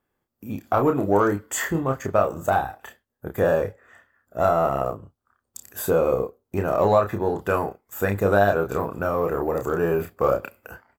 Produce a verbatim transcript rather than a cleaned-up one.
I wouldn't worry too much about that, okay? Um, so, you know, a lot of people don't think of that or they don't know it or whatever it is, but